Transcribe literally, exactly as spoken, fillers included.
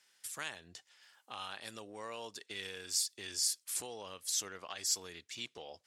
friend, uh, and the world is is full of sort of isolated people.